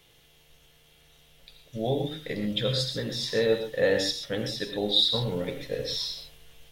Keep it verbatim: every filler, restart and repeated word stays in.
Wolf and Justman served as principal songwriters.